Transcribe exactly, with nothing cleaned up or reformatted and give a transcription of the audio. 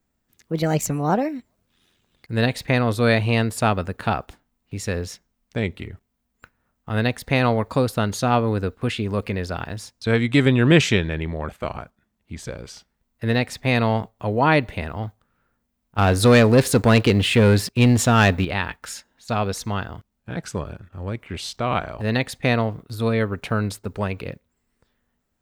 Would you like some water? In the next panel, Zoya hands Saba the cup. He says, "Thank you." On the next panel, we're close on Saba with a pushy look in his eyes. "So have you given your mission any more thought?" he says. In the next panel, a wide panel, uh, Zoya lifts a blanket and shows inside the axe. Saba smile. "Excellent. I like your style." In the next panel, Zoya returns the blanket.